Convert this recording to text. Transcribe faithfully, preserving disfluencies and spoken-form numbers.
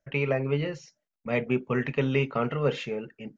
languages might be politically controversial in